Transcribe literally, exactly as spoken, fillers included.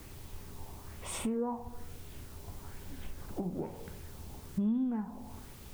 四啊，五，五啊。